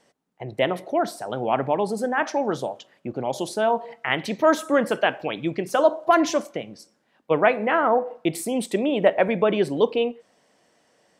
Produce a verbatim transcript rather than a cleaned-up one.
And then, of course, selling water bottles is a natural result. You can also sell antiperspirants at that point. You can sell a bunch of things. But right now, it seems to me that everybody is looking